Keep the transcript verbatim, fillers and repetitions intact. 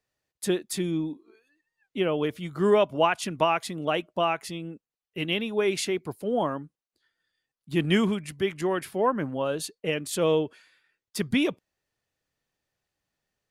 to, to, you know, if you grew up watching boxing, like boxing in any way, shape, or form, you knew who Big George Foreman was. And so to be a